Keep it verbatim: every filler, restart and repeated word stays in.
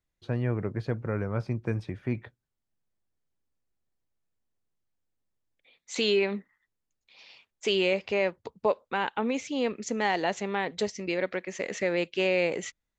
años creo que ese problema se intensifica. Sí, sí, es que po- po- a, a mí sí se me da lástima Justin Bieber porque se, se ve que